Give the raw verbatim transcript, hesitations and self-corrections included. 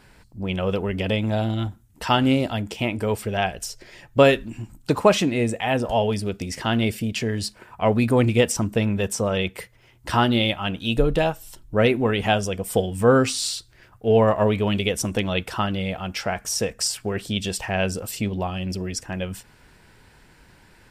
we know that we're getting uh, Kanye on Can't Go For That. But the question is, as always with these Kanye features, are we going to get something that's like Kanye on Ego Death, right? Where he has like a full verse? Or are we going to get something like Kanye on track six, where he just has a few lines where he's kind of